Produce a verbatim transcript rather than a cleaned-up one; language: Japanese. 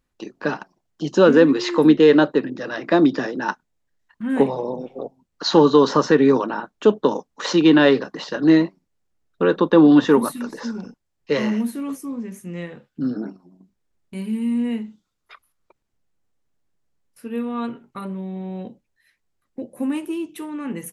っていうか、実は全部仕込みでなってるんじゃないかみたいな、はい。こう、想像させるような、ちょっと不思議な映画でしたね。それとても面白面かったです。白そう。えあ、え、面白そうですね。うん。ええそれは、あのーコ、コメディ調なんです